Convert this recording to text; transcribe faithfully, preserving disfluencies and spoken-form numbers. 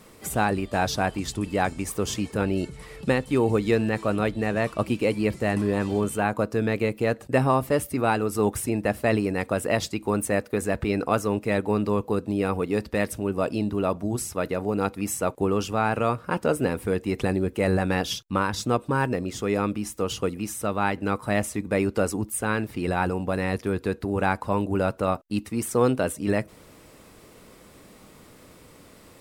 szállítását is tudják biztosítani. Mert jó, hogy jönnek a nagy nevek, akik egyértelműen vonzzák a tömegeket, de ha a fesztiválozók szinte felének az esti koncert közepén azon kell gondolkodnia, hogy öt perc múlva indul a busz vagy a vonat vissza Kolozsvárra, hát az nem föltétlenül kellemes. Másnap már nem is olyan biztos, hogy visszavágynak, ha eszükbe jut az utcán félálomban eltöltött órák hangulata. Itt viszont az illeg